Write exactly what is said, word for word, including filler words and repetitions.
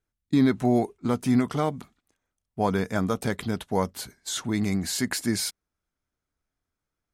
Inne på Latino Club var det enda tecknet på att swinging sextiotalet